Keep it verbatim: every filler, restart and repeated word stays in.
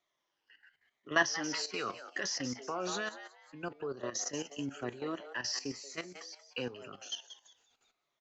La sanció que s'imposa no podrà ser inferior a sis-cents euros.